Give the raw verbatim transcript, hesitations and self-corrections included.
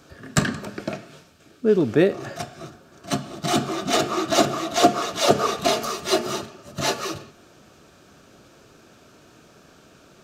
little bit.